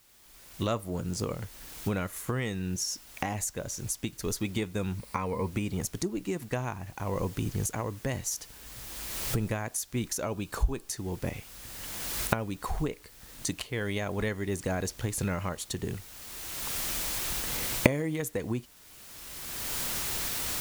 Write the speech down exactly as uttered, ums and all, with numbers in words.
loved ones or when our friends ask us and speak to us, we give them our obedience. But do we give God our obedience, our best? When God speaks, are we quick to obey? Are we quick to carry out whatever it is God has placed in our hearts to do? Areas that we